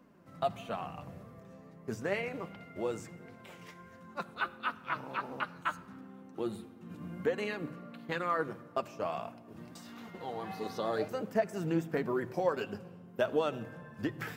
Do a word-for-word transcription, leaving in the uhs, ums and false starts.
Upshaw. His name was was Benjamin Kennard Upshaw. Oh, I'm so sorry. The Texas newspaper reported that one